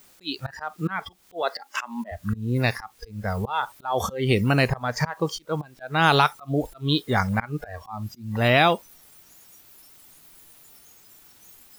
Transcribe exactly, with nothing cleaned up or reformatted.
นะครับนาคทุกตัวจะทำแบบนี้นะครับเพียงแต่ว่าเราเคยเห็นมันในธรรมชาติก็คิดว่ามันจะน่ารักตะมุตะมิอย่างนั้นแต่ความจริงแล้ว